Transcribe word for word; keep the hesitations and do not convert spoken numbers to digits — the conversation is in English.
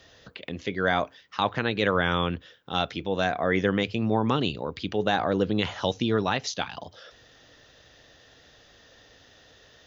and figure out how can I get around uh, people that are either making more money or people that are living a healthier lifestyle.